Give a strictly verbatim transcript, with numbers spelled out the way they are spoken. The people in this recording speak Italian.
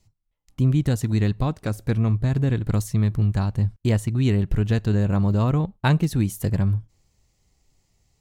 Ti invito a seguire il podcast per non perdere le prossime puntate e a seguire il progetto del Ramo d'Oro anche su Instagram.